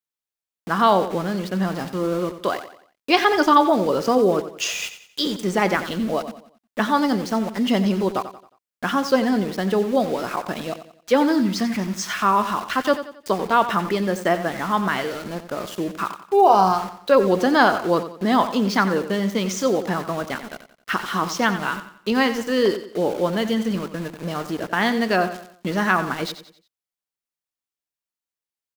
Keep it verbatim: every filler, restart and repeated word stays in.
然后我那女生朋友讲说说对，因为她那个时候要问我的时候，我一直在讲英文，然后那个女生完全听不懂，然后所以那个女生就问我的好朋友，结果那个女生人超好，她就走到旁边的 seven 然后买了那个舒跑。哇，对，我真的我没有印象的有这件事情，是我朋友跟我讲的，好好像啦，因为就是我我那件事情我真的没有记得，反正那个女生还有买